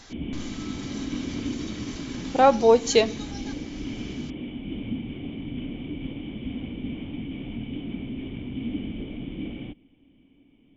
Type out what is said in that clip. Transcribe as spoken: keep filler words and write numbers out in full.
работе.